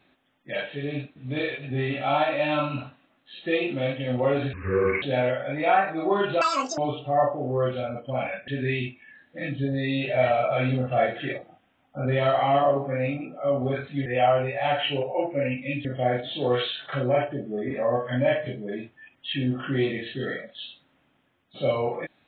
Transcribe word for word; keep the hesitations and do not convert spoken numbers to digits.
Yes, it is the, the I am statement, and what is it that are, the, I, the words are the most powerful words on the planet to the, into the uh, a unified field. Uh, they are our opening uh, with you. They are the actual opening into unified source collectively or connectively to create experience. So